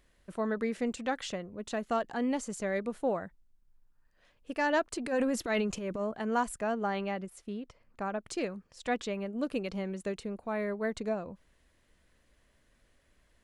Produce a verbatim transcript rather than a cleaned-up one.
to form a brief introduction, which I thought unnecessary before. He got up to go to his writing table, and Laska, lying at his feet, got up too, stretching and looking at him as though to inquire where to go.